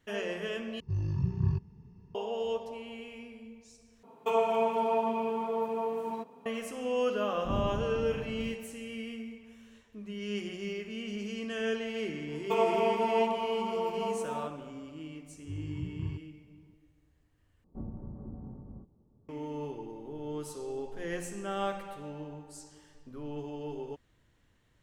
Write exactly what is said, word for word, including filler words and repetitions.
Nactus, du